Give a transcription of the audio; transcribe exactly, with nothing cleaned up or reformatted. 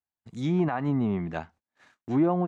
이난이님입니다. 우영우